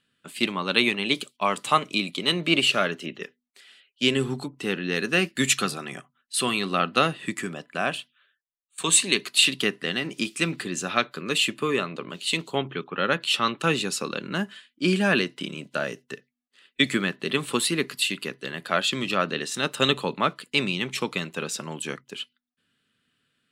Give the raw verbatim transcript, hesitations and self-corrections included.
firmalara yönelik artan ilginin bir işaretiydi. Yeni hukuk teorileri de güç kazanıyor. Son yıllarda hükümetler, fosil yakıt şirketlerinin iklim krizi hakkında şüphe uyandırmak için komplo kurarak şantaj yasalarını ihlal ettiğini iddia etti. Hükümetlerin fosil yakıt şirketlerine karşı mücadelesine tanık olmak eminim çok enteresan olacaktır.